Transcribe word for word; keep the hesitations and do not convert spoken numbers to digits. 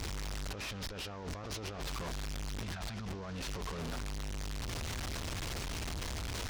To się zdarzało bardzo rzadko i dlatego była niespokojna.